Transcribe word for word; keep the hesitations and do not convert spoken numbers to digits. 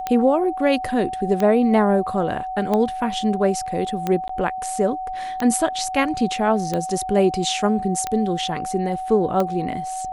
He wore a grey coat with a very narrow collar, an old-fashioned waistcoat of ribbed black silk, and such scanty trousers as displayed his shrunken spindle shanks in their full ugliness.